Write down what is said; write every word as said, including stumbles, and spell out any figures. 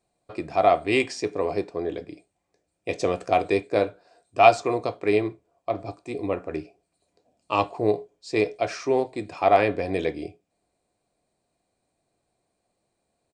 की धारा वेग से प्रवाहित होने लगी। यह चमत्कार देखकर दासगणों का प्रेम और भक्ति उमड़ पड़ी। आंखों से अश्रुओं की धाराएं बहने लगी।